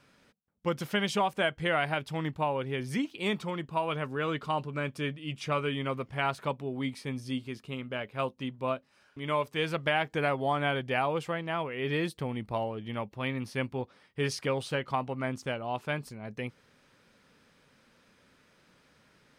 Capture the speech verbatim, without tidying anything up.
But to finish off that pair, I have Tony Pollard here. Zeke and Tony Pollard have really complemented each other, you know, the past couple of weeks since Zeke has came back healthy. But, you know, if there's a back that I want out of Dallas right now, it is Tony Pollard. You know, plain and simple, his skill set complements that offense, and I think